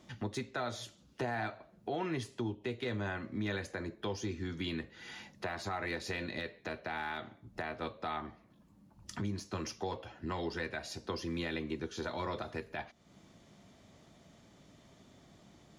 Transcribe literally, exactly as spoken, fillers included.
Mutta sitten taas tämä onnistuu tekemään mielestäni tosi hyvin tämä sarja sen, että tämä tää, tota, Winston Scott nousee tässä tosi mielenkiintoisesti. Sä odotat, että